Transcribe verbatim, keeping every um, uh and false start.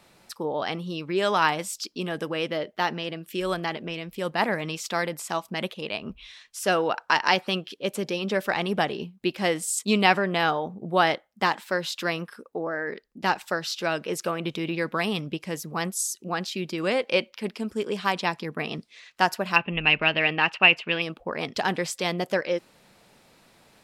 school, and he realized, you know, the way that that made him feel and that it made him feel better, and he started self-medicating. So I, I think it's a danger for anybody, because you never know what that first drink or that first drug is going to do to your brain, because once once you do it, it could completely hijack your brain. That's what happened to my brother, and that's why it's really important to understand that there is